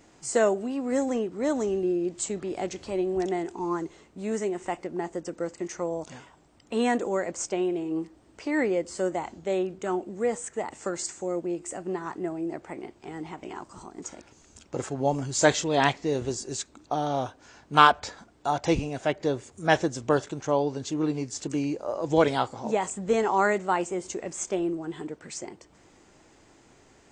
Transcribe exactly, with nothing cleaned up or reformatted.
So we really, really need to be educating women on using effective methods of birth control yeah. and or abstaining, period, so that they don't risk that first four weeks of not knowing they're pregnant and having alcohol intake. But if a woman who's sexually active is, is uh, not uh, taking effective methods of birth control, then she really needs to be uh, avoiding alcohol. Yes, then our advice is to abstain one hundred percent.